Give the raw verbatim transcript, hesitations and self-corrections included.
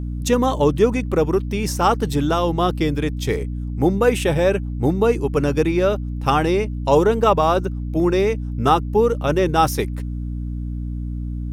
જેમાં ઔદ્યોગિક પ્રવૃત્તિ સાત જિલ્લાઓમાં કેન્દ્રિત છે મુંબઈ શહેર, મુંબઈ ઉપનગરીય, થાણે, ઔરંગાબાદ, પુણે, નાગપુર અને નાસિક.